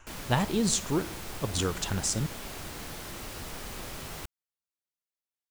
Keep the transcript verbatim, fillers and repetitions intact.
That is true, observed Tennyson.